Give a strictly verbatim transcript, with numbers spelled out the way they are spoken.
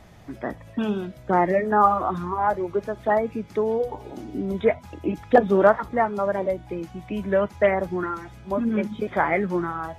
म्हणतात. कारण हा रोगच असा आहे की तो म्हणजे इतक्या जोरात आपल्या अंगावर आलाय ते की ती लस तयार होणार, मग त्याची ट्रायल होणार,